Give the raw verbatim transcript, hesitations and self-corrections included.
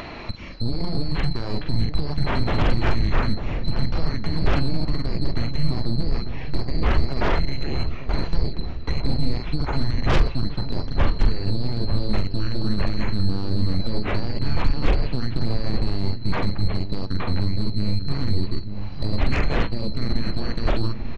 What I want to know from the Party Association is to try to get us a little bit about what they do, number one, but also how P D A can help people who unfortunately are suffering from Parkinson's. Uh, one of them is a great organization in Maryland and helps all these people suffering from a lot of the, the symptoms of Parkinson's and live on living with it. Uh, so that's uh, going to be a great effort.